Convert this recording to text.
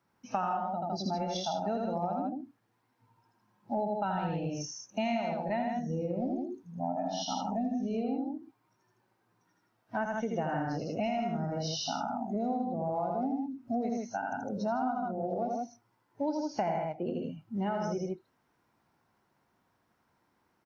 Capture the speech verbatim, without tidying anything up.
F A, Campus Marechal Deodoro. O país é o Brasil. Bora achar o Brasil. A cidade é Marechal Deodoro. O estado de Alagoas. O C E P, né, o zip